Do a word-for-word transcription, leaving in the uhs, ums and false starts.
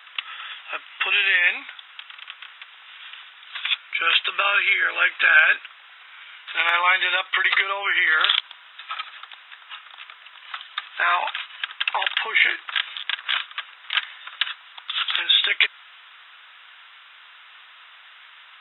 I put it in just about here like that. And I lined it up pretty good over here. Now, I'll push it and stick it